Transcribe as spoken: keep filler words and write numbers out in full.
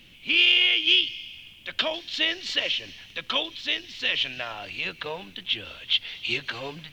Hear ye! The court's in session. The court's in session now. Here come the judge. Here come the